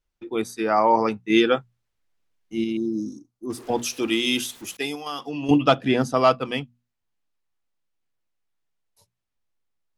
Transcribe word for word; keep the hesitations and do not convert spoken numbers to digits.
conhecer a orla inteira e os pontos turísticos. Tem uma, um mundo da criança lá também.